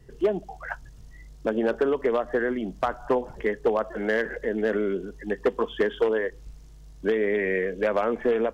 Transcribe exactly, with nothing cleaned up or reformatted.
de tiempo, ¿verdad? Imagínate lo que va a ser el impacto que esto va a tener en, el, en este proceso de, de, de avance de la